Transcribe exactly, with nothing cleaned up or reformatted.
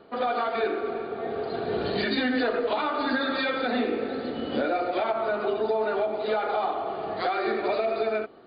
जाकर किसी के बाप की जरूरत नहीं, मेरा बाप ने बुजुर्गों ने वक्त किया था, क्या इस बदल से